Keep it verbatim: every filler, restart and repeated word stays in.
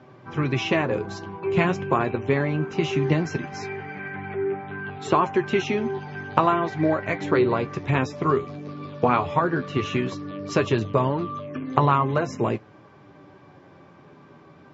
through the shadows cast by the varying tissue densities. Softer tissue allows more X-ray light to pass through, while harder tissues, such as bone, allow less light